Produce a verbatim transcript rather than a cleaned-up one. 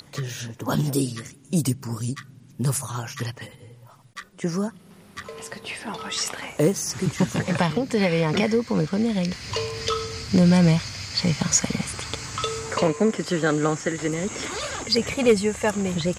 que je dois me dire idée pourrie, naufrage de la peur. Tu vois ? Est-ce que tu veux enregistrer ? Est-ce que tu veux ? Par contre, j'avais un cadeau pour mes premières règles. De ma mère. J'avais fait un saut élastique. Tu te rends compte que tu viens de lancer le générique ? J'écris les yeux fermés. J'écris